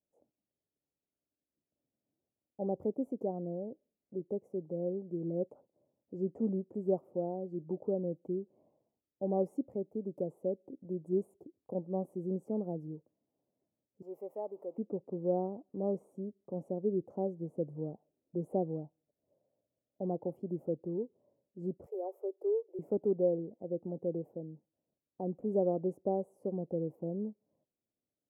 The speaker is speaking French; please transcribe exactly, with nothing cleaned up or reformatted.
On m'a prêté ces carnets, des textes d'elle, des lettres. J'ai tout lu plusieurs fois, j'ai beaucoup annoté. On m'a aussi prêté des cassettes, des disques contenant ses émissions de radio. J'ai fait faire des copies pour pouvoir, moi aussi, conserver des traces de cette voix, de sa voix. On m'a confié des photos. J'ai pris en photo des photos d'elle avec mon téléphone. À ne plus avoir d'espace sur mon téléphone,